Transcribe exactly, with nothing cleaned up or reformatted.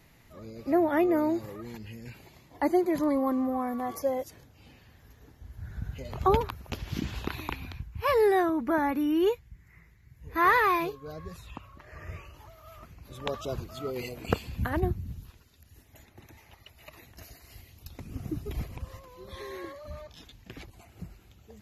Oh, no, I know. One here. I think there's only one more, and that's it. Yeah. Oh, hello, buddy. Yeah, hi. Can you grab this? Just watch out, it's very heavy. I know.